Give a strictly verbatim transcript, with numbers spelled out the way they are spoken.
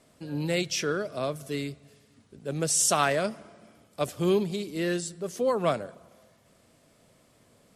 nature of the, the Messiah, of whom he is the forerunner.